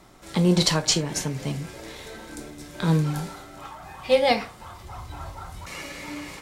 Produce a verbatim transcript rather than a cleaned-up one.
I need to talk to you about something. Um... Hey there.